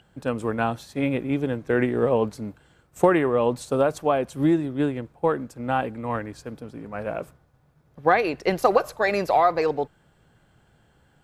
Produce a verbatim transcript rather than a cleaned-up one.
symptoms. We're now seeing it even in thirty-year-olds and forty-year-olds. So that's why it's really, really important to not ignore any symptoms that you might have. Right. And so what screenings are available?